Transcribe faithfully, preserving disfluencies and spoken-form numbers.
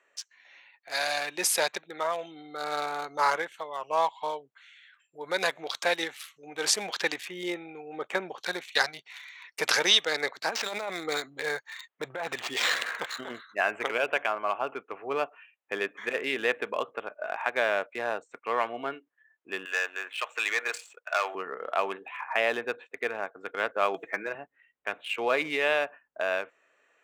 آآ لسه هتبني معاهم آه، معرفة وعلاقة و ومنهج مختلف ومدرسين مختلفين ومكان مختلف، يعني كانت غريبة، يعني كنت حاسس إن أنا م م متبهدل فيها. إمم، يعني ذكرياتك عن مرحلة الطفولة في الابتدائي اللي هي بتبقى أكتر حاجة فيها استقرار عمومًا لل للشخص اللي بيدرس أو أو الحياة اللي أنت بتفتكرها كذكريات أو بتحن لها، كانت شوية آآ